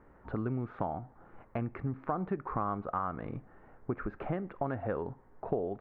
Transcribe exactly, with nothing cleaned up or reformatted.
to Limousin and confronted Crame's army, which was camped on a hill called